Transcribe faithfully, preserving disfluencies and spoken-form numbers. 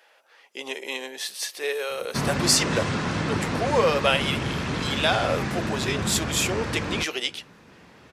une, une, c'était, euh, c'était impossible. Donc du coup, euh, ben, il, il a proposé une solution technique juridique